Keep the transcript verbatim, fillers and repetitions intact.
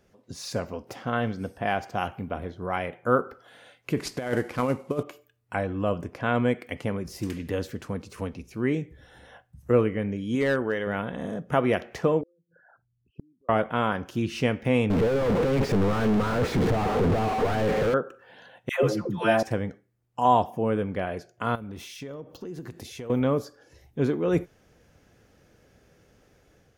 several times in the past talking about his Riot Earp Kickstarter comic book. I love the comic. I can't wait to see what he does for twenty twenty-three. Earlier in the year, right around eh, probably October, he brought on Keith Champagne, Daryl Banks, and Ron Marsh to talk about Riot Earp. It was a blast having all four of them guys on the show. Please look at the show notes. It was a really